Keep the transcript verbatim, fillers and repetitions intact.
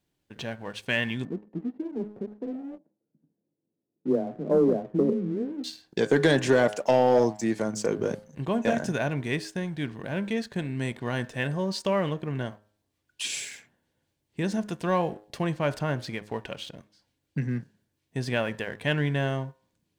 a Jaguars fan. You look. Yeah. Oh yeah. Yeah, they're gonna draft all defense. I bet. And going yeah. back to the Adam Gase thing, dude. Adam Gase couldn't make Ryan Tannehill a star, and look at him now. He doesn't have to throw twenty-five times to get four touchdowns. Mm-hmm. He's a guy like Derrick Henry now.